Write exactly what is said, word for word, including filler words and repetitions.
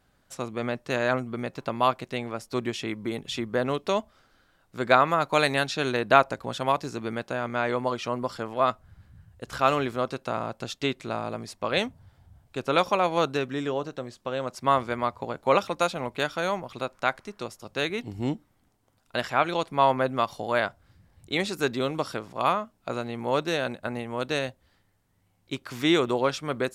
אז באמת היה לנו באמת את המרקטינג והסטודיו שהיבנו אותו, וגם כל העניין של דאטה, כמו שאמרתי, זה באמת היה מהיום הראשון בחברה, התחלנו לבנות את התשתית למספרים, כי אתה לא יכול לעבוד בלי לראות את המספרים עצמם ומה קורה. כל החלטה שאני לוקח היום, החלטה טקטית או אסטרטגית, אני חייב לראות מה עומד מאחוריה. אם יש איזה דיון בחברה, אז אני מאוד, אני, אני מאוד עקבי או דורש מבית